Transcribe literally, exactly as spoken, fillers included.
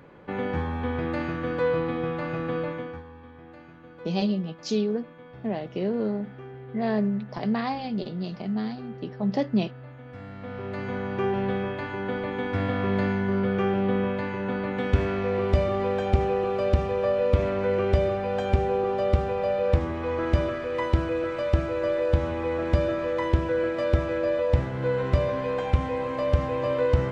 Chị hay nghe nhạc chill lắm, tức là kiểu nó thoải mái, nhẹ nhàng thoải mái. Chị không thích nhạc